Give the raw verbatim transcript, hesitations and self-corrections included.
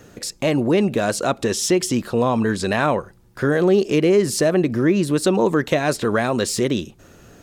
and wind gusts up to sixty kilometers an hour. Currently, it is seven degrees with some overcast around the city.